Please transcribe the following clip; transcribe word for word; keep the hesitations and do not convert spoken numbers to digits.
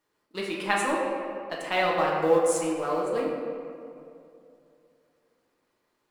Liffey Castle, A Tale by Lord C. Wellesley.